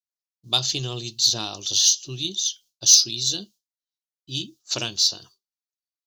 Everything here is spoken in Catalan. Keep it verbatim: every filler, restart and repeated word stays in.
Va finalitzar els estudis a Suïssa i França.